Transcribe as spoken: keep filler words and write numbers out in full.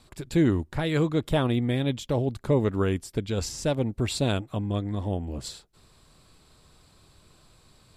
Two, Cuyahoga County managed to hold COVID rates to just seven percent among the homeless.